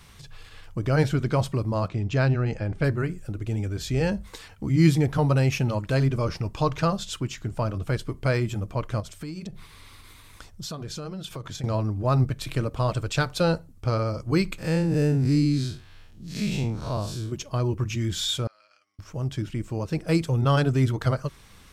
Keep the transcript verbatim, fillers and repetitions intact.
We're going through the Gospel of Mark in January and February at the beginning of this year. We're using a combination of daily devotional podcasts, which you can find on the Facebook page and the podcast feed. Sunday sermons focusing on one particular part of a chapter per week. And then these, which I will produce, uh, one, two, three, four, I think eight or nine of these will come out